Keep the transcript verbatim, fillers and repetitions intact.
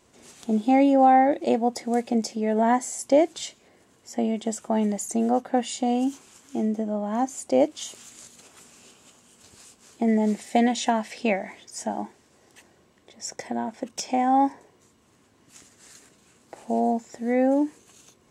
And here you are able to work into your last stitch. So you're just going to single crochet into the last stitch and then finish off here. So just cut off a tail, pull through,